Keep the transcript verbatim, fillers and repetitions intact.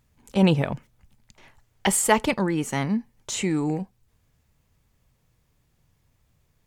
Anywho, a second reason to